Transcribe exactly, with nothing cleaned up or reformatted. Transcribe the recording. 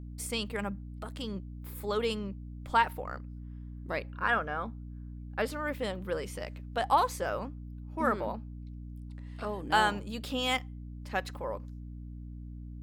sink. You're on a fucking floating platform. Right. I don't know. I just remember feeling really sick. But also, horrible. Mm. Oh, no. Um, you can't touch coral.